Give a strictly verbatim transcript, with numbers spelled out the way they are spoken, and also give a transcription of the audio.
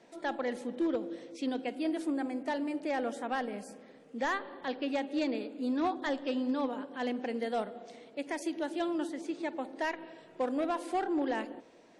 Está por el futuro, sino que atiende fundamentalmente a los avales. Da al que ya tiene y no al que innova, al emprendedor. Esta situación nos exige apostar por nuevas fórmulas